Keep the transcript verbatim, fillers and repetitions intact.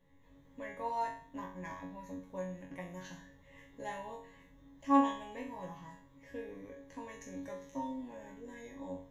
มันก็หนักหนาพอสมควรเหมือนกันนะคะแล้วเท่านั้นมันไม่พอหรอคะคือทำไมถึงกับต้องมาไล่ออก